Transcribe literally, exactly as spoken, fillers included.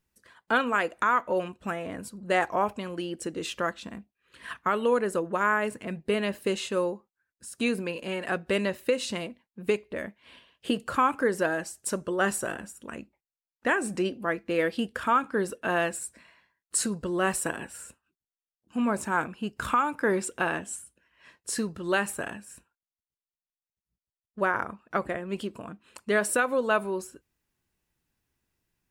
unlike our own plans that often lead to destruction. Our Lord is a wise and beneficial, excuse me, and a beneficent victor. He conquers us to bless us. Like, that's deep right there. He conquers us to bless us. One more time. He conquers us to bless us. Wow. Okay, let me keep going. There are several levels